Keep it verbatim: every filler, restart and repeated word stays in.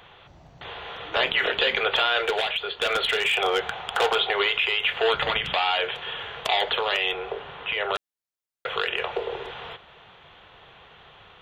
Thank you for taking the time to watch this demonstration of the Cobra's new H H four twenty-five all-terrain G M radio.